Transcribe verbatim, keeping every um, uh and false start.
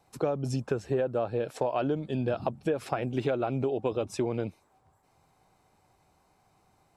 Aufgabe sieht das Heer daher vor allem in der Abwehr feindlicher Landeoperationen.